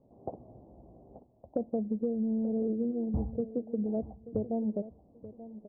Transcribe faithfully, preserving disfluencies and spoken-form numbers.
Кто победил на Евровидении в две тысячи двадцать первом году?